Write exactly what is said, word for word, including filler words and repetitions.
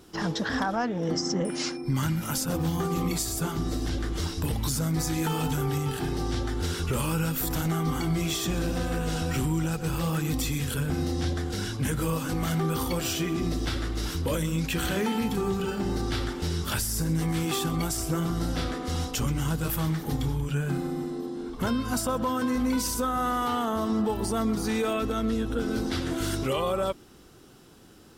همچه خبری نیستش. من عصبانی نیستم، بغضم زیاده میغه، راه رفتنم همیشه رو لبه های تیغه، نگاه من به خورشید با این که خیلی دوره، خسته نمیشم اصلا چون هدفم عبوره. من عصبانی نیستم، بغضم زیاده میغه، راه رفتنم